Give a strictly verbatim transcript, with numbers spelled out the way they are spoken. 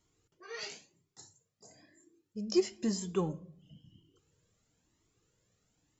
иди в пизду